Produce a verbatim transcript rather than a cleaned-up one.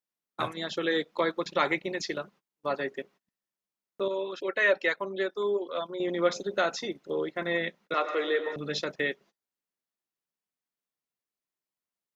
আমি আচ্ছা। আসলে কয়েক বছর আগে কিনেছিলাম বাজাইতে। তো ওটাই আর কি, এখন যেহেতু আমি ইউনিভার্সিটিতে আছি তো ওইখানে রাত হইলে বন্ধুদের সাথে